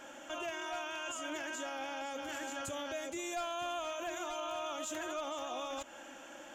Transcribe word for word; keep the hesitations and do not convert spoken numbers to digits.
از نجف تا به دیار عاشقان